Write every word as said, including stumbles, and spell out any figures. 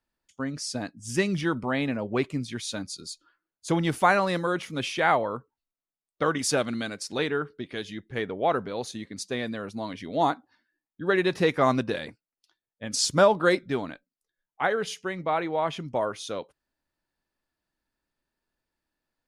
spring scent zings your brain and awakens your senses. So when you finally emerge from the shower thirty-seven minutes later, because you pay the water bill so you can stay in there as long as you want, you're ready to take on the day and smell great doing it. Irish Spring Body Wash and Bar Soap.